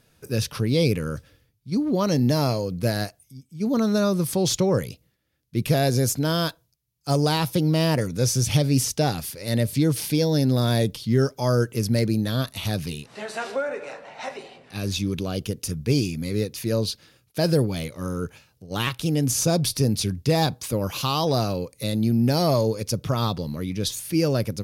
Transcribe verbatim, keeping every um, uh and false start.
this creator, you want to know that you want to know the full story, because it's not a laughing matter. This is heavy stuff. And if you're feeling like your art is maybe not heavy, there's that word again, heavy, as you would like it to be, maybe it feels featherweight or lacking in substance or depth or hollow, and you know it's a problem, or you just feel like it's a